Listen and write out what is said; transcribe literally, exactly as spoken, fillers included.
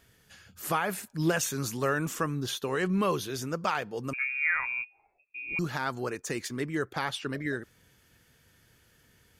Five lessons learned from the story of Moses in the Bible. You have what it takes. And maybe you're a pastor, maybe you're